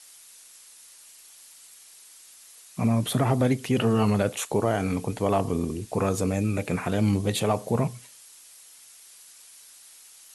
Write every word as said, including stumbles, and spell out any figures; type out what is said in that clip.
انا بصراحه بقالي كتير ما لعبتش كوره، يعني انا كنت بلعب الكوره زمان لكن حاليا ما بقتش العب كوره.